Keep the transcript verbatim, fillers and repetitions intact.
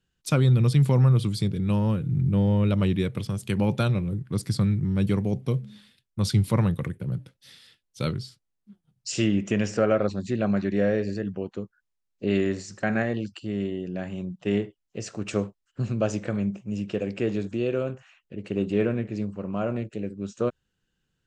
sabiendo, no se informan lo suficiente. No, no la mayoría de personas que votan o los que son mayor voto no se informan correctamente, ¿sabes? Sí, tienes toda la razón. Sí, la mayoría de veces el voto es gana el que la gente escuchó, básicamente. Ni siquiera el que ellos vieron, el que leyeron, el que se informaron, el que les gustó.